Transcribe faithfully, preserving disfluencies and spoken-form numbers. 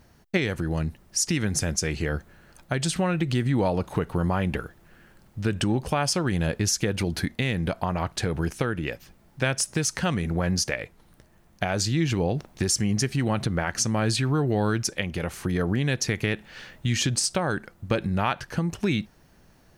Hey everyone, Steven Sensei here. I just wanted to give you all a quick reminder. The Dual Class Arena is scheduled to end on October thirtieth. That's this coming Wednesday. As usual, this means if you want to maximize your rewards and get a free arena ticket, you should start but not complete